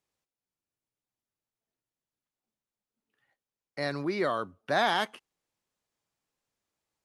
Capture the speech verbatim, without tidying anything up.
And we are back.